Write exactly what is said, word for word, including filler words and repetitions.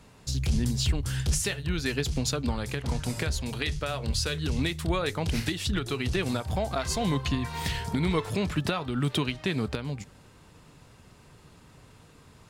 Une émission sérieuse et responsable dans laquelle quand on casse, on répare, on salit, on nettoie et quand on défie l'autorité, on apprend à s'en moquer. Nous nous moquerons plus tard de l'autorité, notamment du